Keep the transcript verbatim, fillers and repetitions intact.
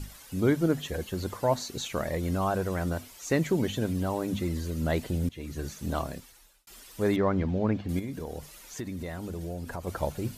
The movement of churches across Australia united around the central mission of knowing Jesus and making Jesus known. Whether you're on your morning commute or sitting down with a warm cup of coffee,